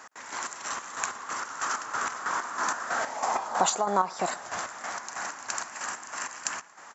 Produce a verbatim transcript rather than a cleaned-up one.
Пошла нахер.